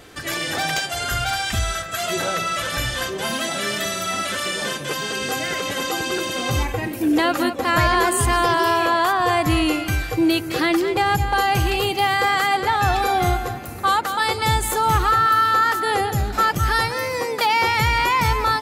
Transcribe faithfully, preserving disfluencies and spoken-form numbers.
नवका सारी निखंड पहिरलो अपन सुहाग अखंड